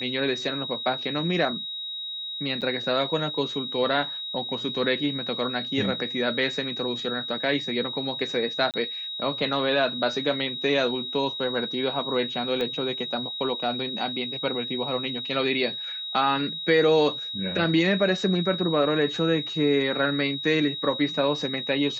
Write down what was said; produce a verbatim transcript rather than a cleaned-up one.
niños le decían a los papás que no, mira, mientras que estaba con la consultora o consultor X, me tocaron aquí mm. repetidas veces, me introducieron esto acá y se dieron como que se destape. ¿No? Qué novedad. Básicamente, adultos pervertidos aprovechando el hecho de que estamos colocando en ambientes pervertidos a los niños. ¿Quién lo diría? Um, pero yeah. también me parece muy perturbador el hecho de que realmente el propio Estado se mete ahí. O sea,